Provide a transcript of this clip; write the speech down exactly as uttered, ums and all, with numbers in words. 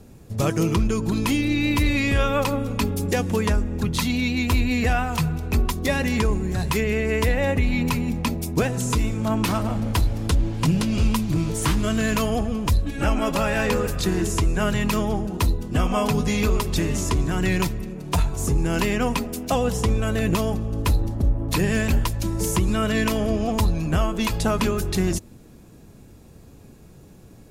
bado lundo gunia yapo ya kujia yariyo ya heri wesi mama mm, sina neno na mabaya yote sina neno na maudhi yote sina neno ah, sina neno oh sina neno tena sina neno na vita vyote